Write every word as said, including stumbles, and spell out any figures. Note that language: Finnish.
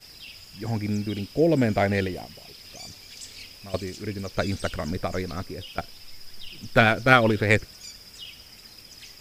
johonkin yli kolmeen tai neljään paikkaan. Mä otin, yritin ottaa Instagram-tarinaakin, että tää, tää oli se hetki.